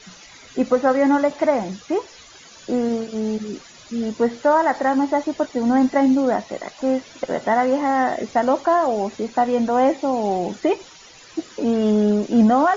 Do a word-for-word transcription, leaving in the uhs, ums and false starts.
Y pues obvio no le creen, ¿sí? Y, y, y pues toda la trama es así porque uno entra en duda, ¿será que de verdad la vieja está loca o si está viendo eso o sí? Y, y no, al